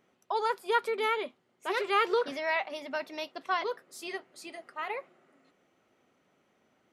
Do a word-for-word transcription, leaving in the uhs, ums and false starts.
Oh, that's that's your daddy. That's your dad. Look. He's a, he's about to make the putt. Look. See the see the clatter.